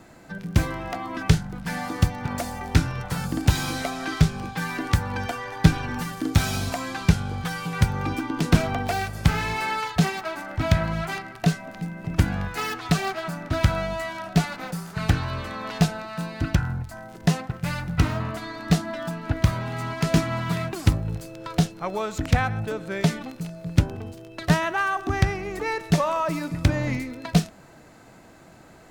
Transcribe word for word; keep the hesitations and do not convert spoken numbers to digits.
I was captivated, and I waited for you, babe.